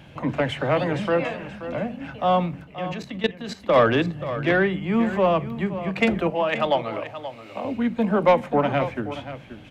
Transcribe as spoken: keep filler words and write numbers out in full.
Thanks for having us, Rich. All right. Um, you know, just to get this started, Gary, you've uh, you you came to Hawaii how long ago? Uh, we've been here about four and a half years.